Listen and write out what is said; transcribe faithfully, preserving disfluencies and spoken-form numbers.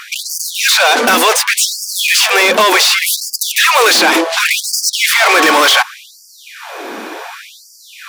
А вот специальные овощи малыша. Фермы для малыша.